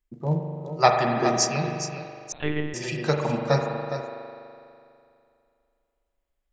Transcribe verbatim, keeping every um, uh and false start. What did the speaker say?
La tendencia se identifica como tal.